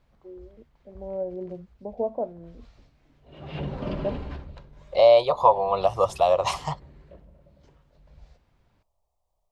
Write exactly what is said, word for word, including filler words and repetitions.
Sí, el modo de building. ¿Vos jugás con Winter? Eh, yo juego con las dos, la verdad.